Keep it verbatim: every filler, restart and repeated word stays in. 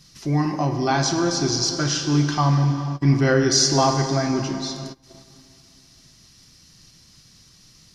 form of Lazarus is especially common in various Slavic languages.